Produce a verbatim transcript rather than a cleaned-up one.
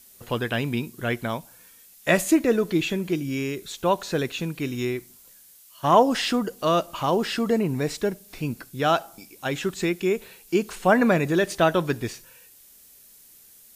for the time being right now, asset allocation के लिए, stock selection के लिए, how should how should an investor think, या I should say कि एक fund manager, let's start of with this,